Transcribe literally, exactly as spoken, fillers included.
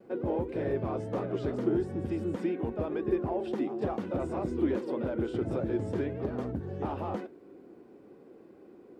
Okay, Bastard, du schenkst höchstens diesen Sieg und damit den Aufstieg. Tja, das hast du jetzt von deinem Beschützerinstinkt. Aha.